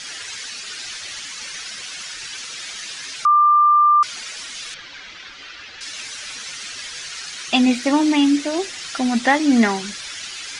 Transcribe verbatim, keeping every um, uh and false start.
En este momento, como tal, no.